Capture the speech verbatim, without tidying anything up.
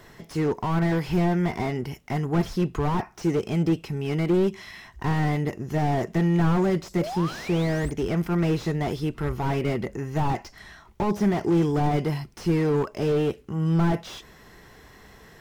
to honor him and and what he brought to the indie community, and the the knowledge that he shared, the information that he provided, that ultimately led to a much